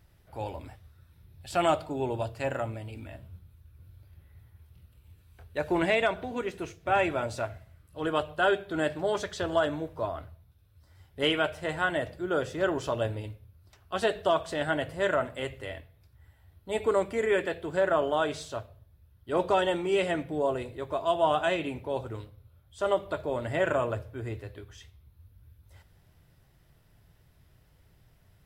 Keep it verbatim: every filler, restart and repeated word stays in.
kolme. Ja sanat kuuluvat Herramme nimeen. Ja kun heidän puhdistuspäivänsä olivat täyttyneet Mooseksen lain mukaan, veivät he hänet ylös Jerusalemiin, asettaakseen hänet Herran eteen. Niin kuin on kirjoitettu Herran laissa, jokainen miehen puoli, joka avaa äidin kohdun, sanottakoon Herralle pyhitetyksi.